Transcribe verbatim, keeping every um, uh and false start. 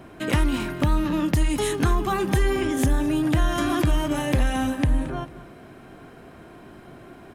Я не понты, но понты за меня говорят.